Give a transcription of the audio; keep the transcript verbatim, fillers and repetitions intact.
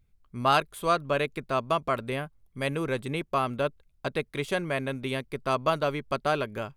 ਮਾਰਕਸਵਾਦ ਬਾਰੇ ਕਿਤਾਬਾਂ ਪੜ੍ਹਦਿਆਂ ਮੈਨੂੰ ਰਜਨੀ ਪਾਮਦੱਤ ਅਤੇ ਕ੍ਰਿਸ਼ਨ ਮੈਨਨ ਦੀਆਂ ਕਿਤਾਬਾਂ ਦਾ ਵੀ ਪਤਾ ਲੱਗਾ.